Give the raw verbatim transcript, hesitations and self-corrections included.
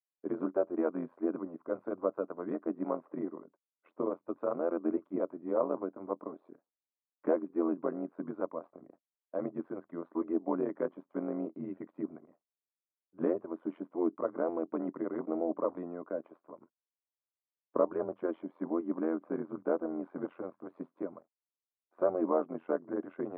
Результаты ряда исследований в конце двадцатого века демонстрируют, что стационары далеки от идеала в этом вопросе. Как сделать больницы безопасными, а медицинские услуги более качественными и эффективными? Для этого существуют программы по непрерывному управлению качеством. Проблемы чаще всего являются результатом несовершенства системы. Самый важный шаг для решения